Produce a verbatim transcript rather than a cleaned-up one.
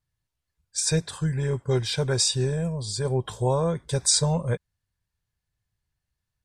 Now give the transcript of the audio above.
sept rue Léopold Chabassière, zéro trois, quatre cents à